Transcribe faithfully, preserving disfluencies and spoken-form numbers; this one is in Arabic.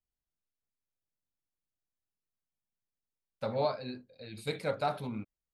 طب هو ال- الفكره بتاعته